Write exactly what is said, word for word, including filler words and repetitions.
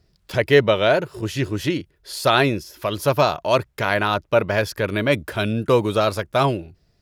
تھکے بغیر خوشی خوشی سائنس، فلسفہ اور کائنات پر بحث کرنے میں گھنٹوں گزار سکتا ہوں۔